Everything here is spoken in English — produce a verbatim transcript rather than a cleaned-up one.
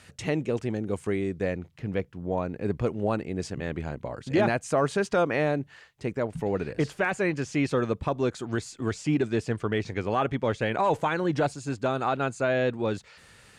ten guilty men go free, then convict one, and put one innocent man behind bars. Yeah. And that's our system, and take that for what it is. It's fascinating to see sort of the public's re- receipt of this information, because a lot of people are saying, oh, finally justice is done. Adnan Syed was